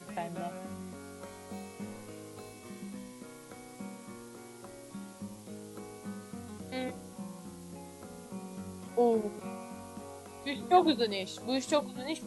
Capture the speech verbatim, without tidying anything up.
bende. Hı. Oo. Bu iş çok uzun iş. Bu iş çok uzun iş.